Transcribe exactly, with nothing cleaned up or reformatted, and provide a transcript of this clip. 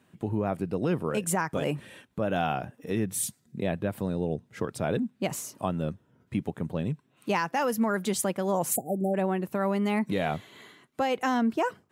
people who have to deliver it. Exactly. But, but uh, it's, yeah, definitely a little short-sighted. Yes. On the people complaining. Yeah, that was more of just like a little side note I wanted to throw in there. Yeah. But, um, yeah,